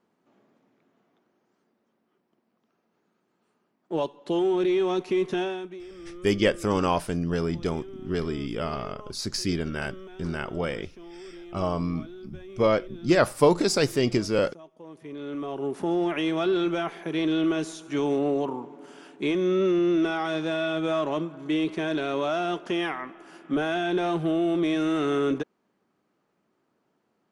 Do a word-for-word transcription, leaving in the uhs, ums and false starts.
They get thrown off and really don't really uh, succeed in that in that way. Um, but yeah, focus, I think, is a